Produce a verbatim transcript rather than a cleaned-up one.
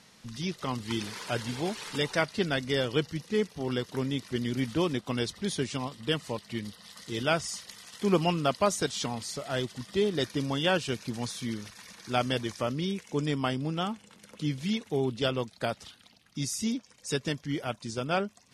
Dire qu'en ville, à Divo, les quartiers naguère réputés pour les chroniques pénuries d'eau ne connaissent plus ce genre d'infortune. Hélas, tout le monde n'a pas cette chance à écouter les témoignages qui vont suivre. La mère de famille connaît Maïmouna qui vit au dialogue quatre. Ici, c'est un puits artisanal